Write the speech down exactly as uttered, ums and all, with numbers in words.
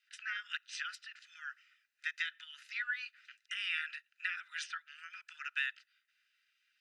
It's now adjusted for the Deadpool theory, and now that we're going to start warming up a little bit,